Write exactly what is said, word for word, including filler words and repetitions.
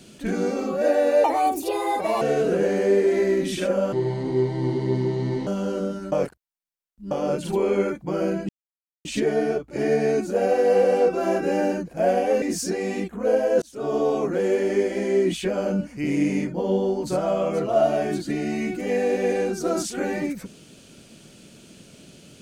God's workmanship is evident, and we seek restoration. He molds our lives, He gives us strength.